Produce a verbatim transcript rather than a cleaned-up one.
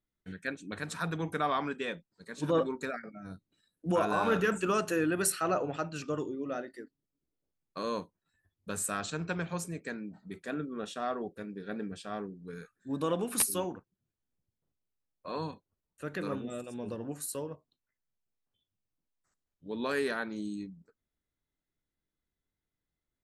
ما كانش ما كانش حد بيقول كده على عمرو دياب، ما كانش حد وده بيقول كده على وعمرو على دياب دلوقتي لبس حلق ومحدش جرؤ يقول عليه كده. اه. بس عشان تامر حسني كان بيتكلم بمشاعره وكان بيغني بمشاعره و... وضربوه في الثورة. اه. فاكر ضربوه لما في لما الصوت. ضربوه في الثورة. والله يعني